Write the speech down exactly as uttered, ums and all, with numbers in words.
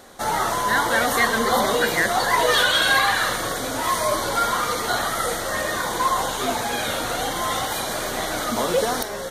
Well, that'll get them to come over here.